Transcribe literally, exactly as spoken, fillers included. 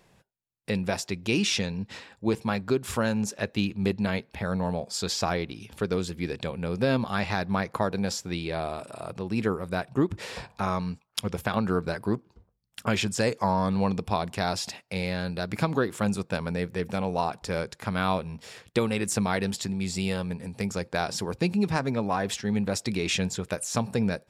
investigation with my good friends at the Midnight Paranormal Society. For those of you that don't know them, I had Mike Cardenas, the uh, uh, the leader of that group, um, or the founder of that group, I should say, on one of the podcasts, and uh, become great friends with them. And they've they've done a lot to, to come out and donated some items to the museum and, and things like that. So we're thinking of having a live stream investigation. So if that's something that